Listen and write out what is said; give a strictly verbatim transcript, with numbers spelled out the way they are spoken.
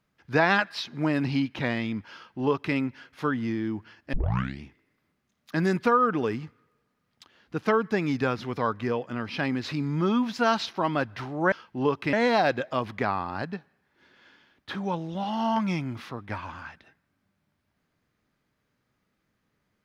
That's when He came looking for you and me. And then thirdly, the third thing He does with our guilt and our shame is He moves us from a dread looking ahead of God to a longing for God.